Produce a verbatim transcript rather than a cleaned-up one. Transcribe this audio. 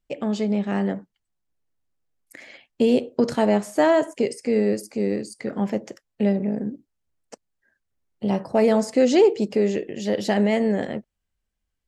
en général. Et au travers de ça, ce que, ce que, ce que, ce que en fait, le, le, la croyance que j'ai, puis que je, je, j'amène